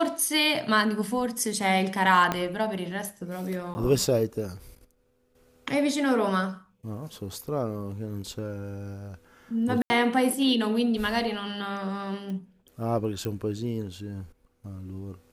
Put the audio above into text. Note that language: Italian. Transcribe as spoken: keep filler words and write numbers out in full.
Forse, ma dico forse c'è il karate, però per il resto Ma dove proprio... sei te? È vicino Roma. No, sono strano che non c'è... Vabbè, è un paesino, quindi magari non... Ah, perché sei un paesino, sì. Ah, allora.